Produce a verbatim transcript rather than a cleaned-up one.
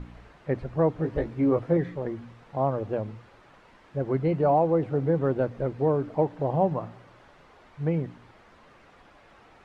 it's appropriate that you officially honor them. That we need to always remember that the word Oklahoma means